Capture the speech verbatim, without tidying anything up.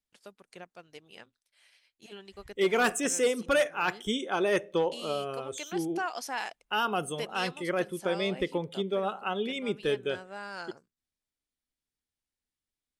porque era pandemia. Y lo único que E grazie sempre a chi ha letto uh, su no está, o sea, Amazon anche gratuitamente Egipto, con Kindle Unlimited. No